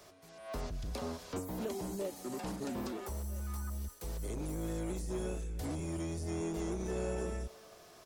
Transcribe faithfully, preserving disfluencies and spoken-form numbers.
Anywhere is there, we is in love.